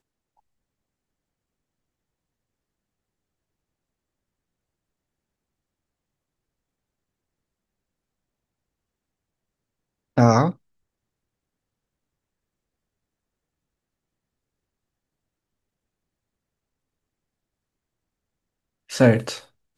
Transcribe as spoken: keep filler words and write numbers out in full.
Tá. Certo.